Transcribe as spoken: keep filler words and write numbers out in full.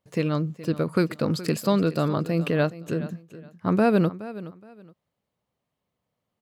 till någon typ av sjukdomstillstånd, utan man tänker att han behöver nog